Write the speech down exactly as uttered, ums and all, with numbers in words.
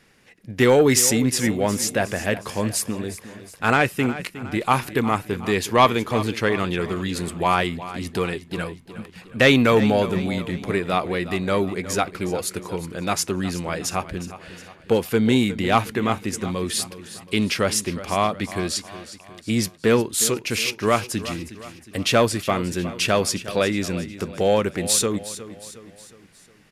they always seem to be one step ahead constantly. And I think the aftermath of this, rather than concentrating on, you know, the reasons why he's done it, you know, they know more than we do, put it that way. They know exactly what's to come, and that's the reason why it's happened. But for me, the aftermath is the most interesting part, because he's built such a strategy, and Chelsea fans and Chelsea players and the board have been so